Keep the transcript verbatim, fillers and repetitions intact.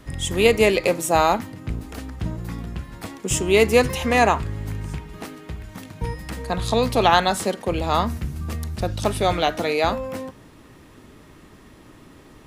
شويه ديال الابزار وشويه ديال التحميره. كنخلطوا العناصر كلها تدخل فيهم العطريه.